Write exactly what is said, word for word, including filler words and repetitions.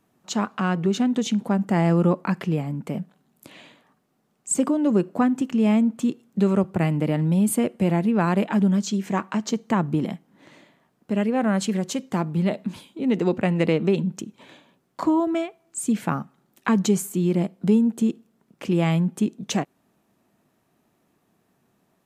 a duecentocinquanta euro a cliente. Secondo voi quanti clienti dovrò prendere al mese per arrivare ad una cifra accettabile? Per arrivare a una cifra accettabile io ne devo prendere venti. Come si fa a gestire venti clienti? Cioè,